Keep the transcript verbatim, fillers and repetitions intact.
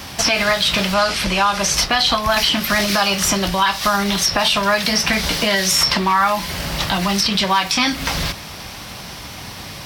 Stay to register to vote for the August special election for anybody that's in the Blackburn Special Road District is tomorrow, uh, Wednesday, July tenth.